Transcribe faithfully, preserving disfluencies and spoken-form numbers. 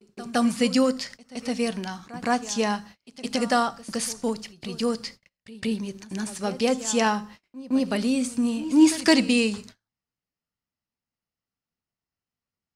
там зайдет, это верно, братья, и тогда Господь придет, примет нас в объятия, ни болезни, ни скорбей.